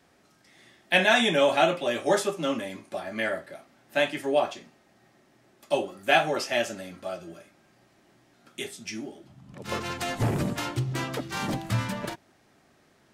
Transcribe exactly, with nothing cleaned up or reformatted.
And now you know how to play Horse with No Name by America. Thank you for watching. Oh, that horse has a name, by the way. It's Jewel. Oh, perfect.